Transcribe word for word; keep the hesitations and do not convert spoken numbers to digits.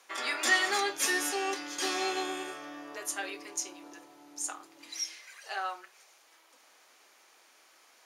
That's how you continue the song. Um,